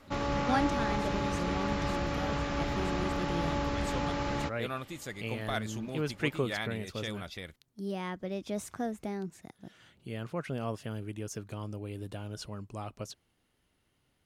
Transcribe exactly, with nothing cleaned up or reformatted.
One time, but it was a long time ago. I found this video. Insomma, right. È una notizia che compare su molti quotidiani e c'è una certa. Yeah, but it just closed down, sadly. Yeah, unfortunately, all the family videos have gone the way of the dinosaur and Blockbuster.